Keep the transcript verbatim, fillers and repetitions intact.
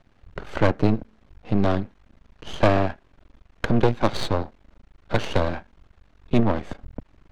cyffredin, hunain, lle, cymdeithasol, y lle, unwaith.